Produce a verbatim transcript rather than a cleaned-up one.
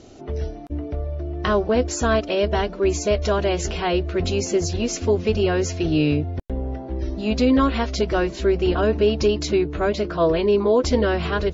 Our website airbag reset dot S K produces useful videos for you. You do not have to go through the O B D two protocol anymore to know how to